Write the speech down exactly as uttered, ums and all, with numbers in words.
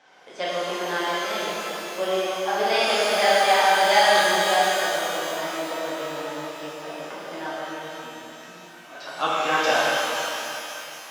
जब रोटी बना लेते हैं बोले अभी नहीं चलो बाजार से बाजार में घूम के आते हैं रोटी बनाएंगे तो रोटी बनाएंगे बिना पानी। अच्छा अब क्या चाह रहे हैं?